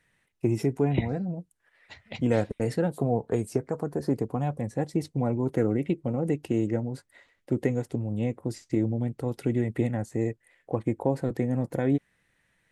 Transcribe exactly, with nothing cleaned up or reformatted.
que sí se pueden mover, ¿no? Y la verdad, eso era como, en cierta parte, si te pones a pensar, sí es como algo terrorífico, ¿no? De que, digamos, tú tengas tus muñecos y de un momento a otro ellos empiecen a hacer cualquier cosa o tengan otra vida